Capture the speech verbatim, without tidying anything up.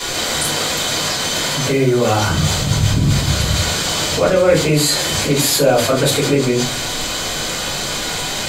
There you are. Whatever it is, it's uh, fantastically built.